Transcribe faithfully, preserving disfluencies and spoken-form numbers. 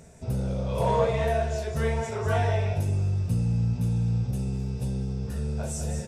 Oh yeah, she brings the rain. I said